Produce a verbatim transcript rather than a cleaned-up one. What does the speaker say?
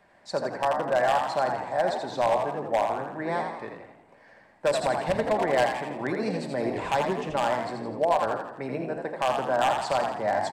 So the carbon dioxide has dissolved into water and reacted. Thus, my chemical reaction really has made hydrogen ions in the water, meaning that the carbon dioxide gas